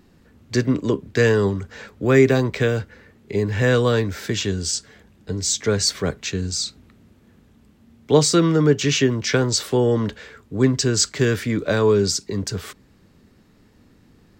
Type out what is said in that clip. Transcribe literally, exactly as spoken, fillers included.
Didn't look down, weighed anchor in hairline fissures and stress fractures. Blossom the magician transformed winter's curfew hours into